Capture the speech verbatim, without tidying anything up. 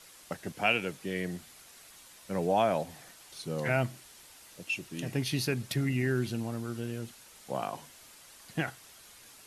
a competitive game in a while. So yeah, that should be. I think she said two years in one of her videos. Wow. Yeah.